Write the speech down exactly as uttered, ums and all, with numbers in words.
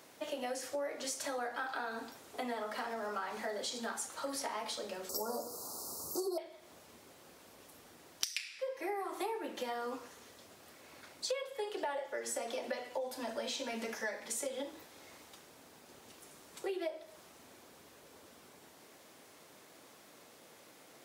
Becca goes for it, just tell her uh-uh, and that'll kind of remind her that she's not supposed to actually go for it. Good girl, there we go. She had to think about it for a second, but ultimately she made the correct decision. Leave it.